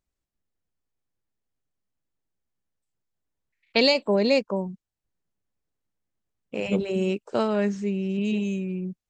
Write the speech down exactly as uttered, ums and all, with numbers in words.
El eco, el eco. El eco, sí.